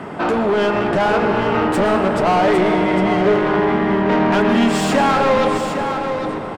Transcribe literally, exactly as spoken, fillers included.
The wind can turn the tide, and these shadows